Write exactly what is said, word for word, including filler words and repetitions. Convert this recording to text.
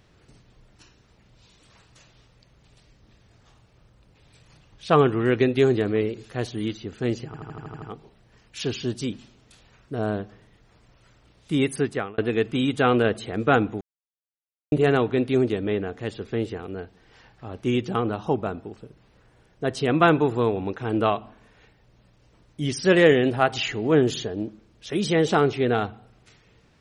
上个主日跟弟兄姐妹开始一起分享士师记，那第一次讲了这个第一章的前半部，今天呢我跟弟兄姐妹呢开始分享呢啊第一章的后半部分。那前半部分我们看到以色列人他求问神，谁先上去呢？